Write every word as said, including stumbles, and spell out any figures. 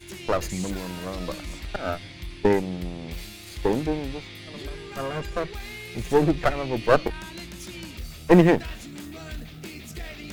kelas menurun uh, then standing just on my laptop, it's really kind of a button. Anywho,